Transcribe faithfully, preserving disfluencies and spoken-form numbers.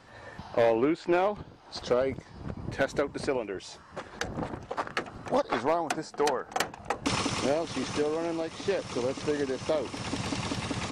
All loose now. Let's try test out the cylinders. What is wrong with this door? Well, she's still running like shit, so let's figure this out.